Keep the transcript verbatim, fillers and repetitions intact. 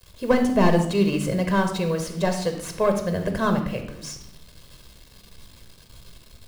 He went about his duties in a costume which suggested the sportsman of the comic papers.